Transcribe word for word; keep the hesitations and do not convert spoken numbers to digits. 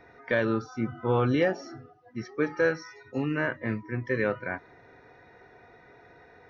caducifolias dispuestas una enfrente de otra.